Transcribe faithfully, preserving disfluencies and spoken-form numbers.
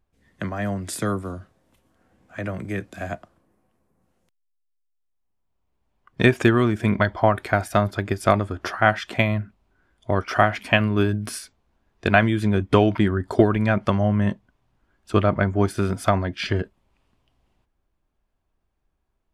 in my own server. I don't get that. If they really think my podcast sounds like it's out of a trash can or trash can lids, then I'm using Adobe Recording at the moment so that my voice doesn't sound like shit.